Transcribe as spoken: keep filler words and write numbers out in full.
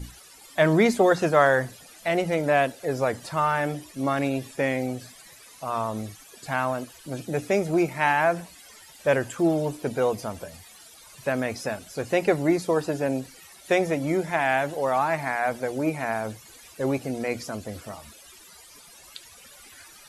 And resources are anything that is like time, money, things, um, talent, the, the things we have that are tools to build something, if that makes sense. So think of resources and things that you have or I have that we have that we can make something from.